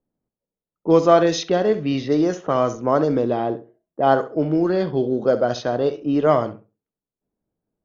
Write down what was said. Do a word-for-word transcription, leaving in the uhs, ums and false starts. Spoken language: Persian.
گزارشگر ویژه سازمان ملل در امور حقوق بشر ایران